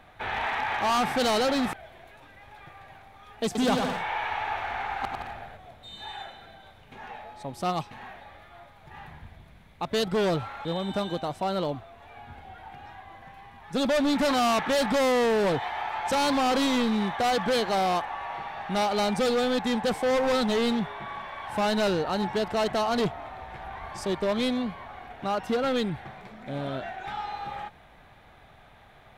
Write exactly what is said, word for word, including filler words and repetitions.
Ah, fait là, là, il... Espia. Somsanga. A pet goal. Yung mga mitang ko ta final om. Dili ba mitang na pet goal. San Marin tie break na lanjoy yung mga team te four one in final. Anin pet kai ta ani. Say tongin na thianamin.